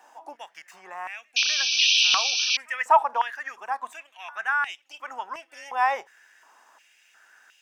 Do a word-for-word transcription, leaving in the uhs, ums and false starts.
กูบอกกี่ทีแล้วกูไม่ได้รังเกียจเขามึงจะไปเช่าคอนโดให้เขาอยู่ก็ได้กูช่วยมึงออกก็ได้กูเป็นห่วงลูกกูไง